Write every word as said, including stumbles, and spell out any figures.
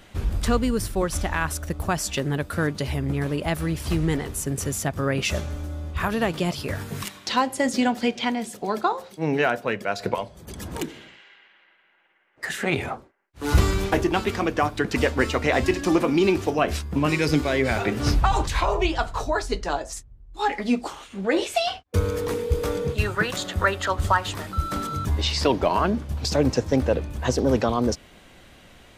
Toby was forced to ask the question that occurred to him nearly every few minutes since his separation. How did I get here? Todd says you don't play tennis or golf? Mm, yeah, I play basketball. Good for you. I did not become a doctor to get rich, okay? I did it to live a meaningful life. Money doesn't buy you happiness. Oh, Toby, of course it does. What, are you crazy? You've reached Rachel Fleischman. Is she still gone? I'm starting to think that it hasn't really gone on this